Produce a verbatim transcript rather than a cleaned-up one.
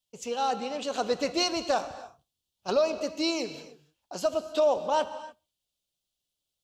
יצירה האדירים שלך, ותטיב איתה. הלא אם תטיב, עזוב אותו, מה